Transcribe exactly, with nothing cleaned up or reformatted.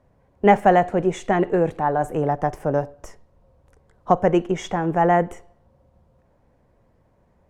Ne feledd, hogy Isten őrt áll az életed fölött. Ha pedig Isten veled,